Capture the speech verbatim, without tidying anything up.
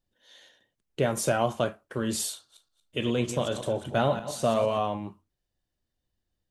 down south, like Greece, Italy, it's not as talked about. So um,